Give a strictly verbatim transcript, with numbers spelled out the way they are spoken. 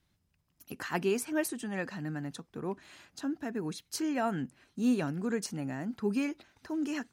가계의 생활 수준을 가늠하는 척도로 천팔백오십칠 년 이 연구를 진행한 독일 통계학